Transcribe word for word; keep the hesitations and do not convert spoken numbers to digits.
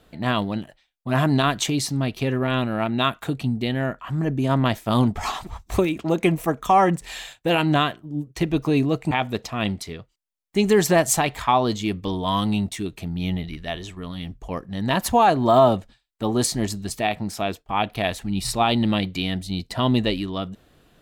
Now, when when I'm not chasing my kid around or I'm not cooking dinner, I'm going to be on my phone probably looking for cards that I'm not typically looking to have the time to. I think there's that psychology of belonging to a community that is really important. And that's why I love the listeners of the Stacking Slabs podcast when you slide into my D Ms and you tell me that you love